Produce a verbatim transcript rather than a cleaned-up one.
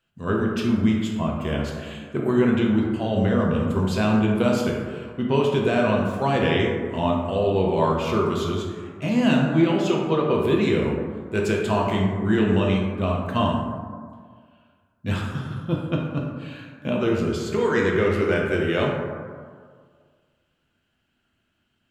or every two weeks podcast that we're going to do with Paul Merriman from Sound Investing. We posted that on Friday on all of our services, and we also put up a video that's at talking real money dot com. Now, now there's a story that goes with that video.